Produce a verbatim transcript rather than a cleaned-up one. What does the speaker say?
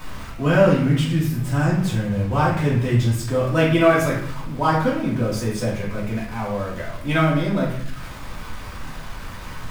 well, you introduced the time tournament. Why couldn't they just go? Like, you know, it's like, why couldn't you go save Cedric like an hour ago? You know what I mean? Like,